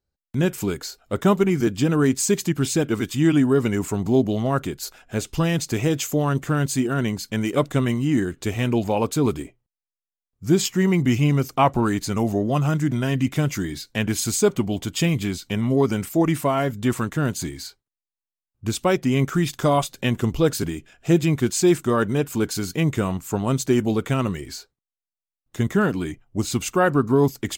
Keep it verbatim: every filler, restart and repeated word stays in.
Netflix, a company that generates sixty percent of its yearly revenue from global markets, has plans to hedge foreign currency earnings in the upcoming year to handle volatility. This streaming behemoth operates in over one hundred ninety countries and is susceptible to changes in more than forty-five different currencies. Despite the increased cost and complexity, hedging could safeguard Netflix's income from unstable economies. Concurrently, with subscriber growth expected